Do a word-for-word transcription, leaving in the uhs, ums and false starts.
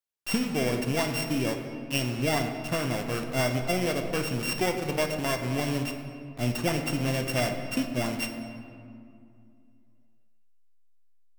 two boards, one steal, and one turnover. Uh, the only other person to score for the Bucks, Marvin Williams, in twenty-two minutes had two points.